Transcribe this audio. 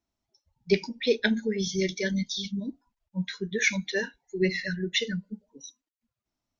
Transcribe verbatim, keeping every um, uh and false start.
Des couplets improvisés alternativement entre deux chanteurs pouvaient faire l'objet d'un concours.